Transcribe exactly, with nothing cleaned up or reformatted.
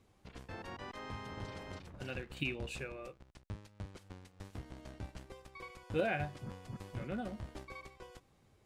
another key will show up. Blah. No, no, no.